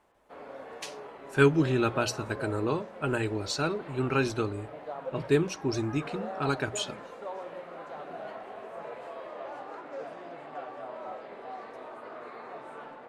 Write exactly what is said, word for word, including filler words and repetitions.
Feu bullir la pasta de caneló en aigua, sal i un raig d'oli, el temps que us indiquin a la capsa.